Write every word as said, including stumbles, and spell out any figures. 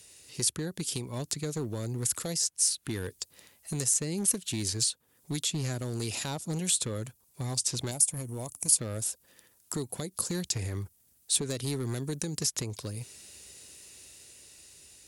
His spirit became altogether one with Christ's spirit, and the sayings of Jesus, which he had only half understood whilst his Master had walked this earth, grew quite clear to him, so that he remembered them distinctly.